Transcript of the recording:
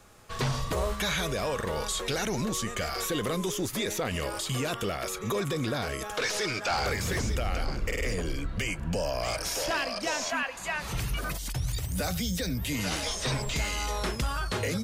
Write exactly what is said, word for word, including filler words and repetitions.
Caja de Ahorros, Claro Música, celebrando sus diez años. Y Atlas Golden Light presenta, presenta el Big Boss. Daddy Yankee. Daddy Yankee. En